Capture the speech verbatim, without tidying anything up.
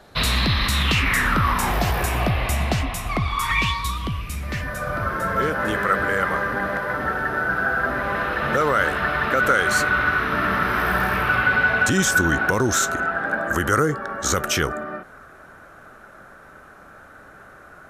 Это не проблема. Давай, катайся. Действуй по-русски. Выбирай запчел.